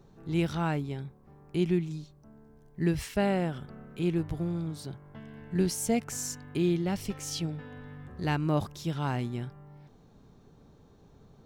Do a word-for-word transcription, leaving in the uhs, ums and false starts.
les rails et le lit, le fer et le bronze, le sexe et l'affection, la mort qui raille,